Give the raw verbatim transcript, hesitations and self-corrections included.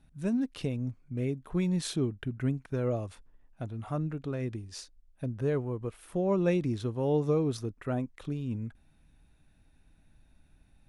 Then the king made Queen Isoud to drink thereof, and an hundred ladies, and there were but four ladies of all those that drank clean.